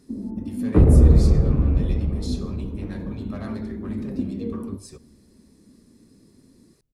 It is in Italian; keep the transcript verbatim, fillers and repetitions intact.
Le differenze risiedono nelle dimensioni e in alcuni parametri qualitativi di produzione.